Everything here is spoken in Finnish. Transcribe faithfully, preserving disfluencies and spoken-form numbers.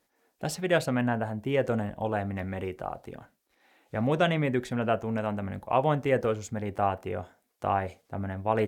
Tässä videossa mennään tähän tietoinen oleminen meditaatioon. Ja muita nimityksiä, mitä tunnetaan tämmöinen kuin avoin tietoisuusmeditaatio tai tämmöinen valittu